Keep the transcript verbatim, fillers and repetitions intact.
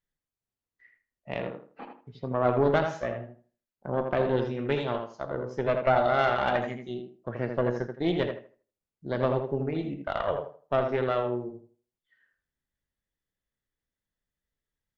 É, chama Lagoa da Serra. É uma paisazinha bem alta, sabe? Você vai pra lá, a gente gosta de fazer essa trilha, levava comida e tal, fazia lá o.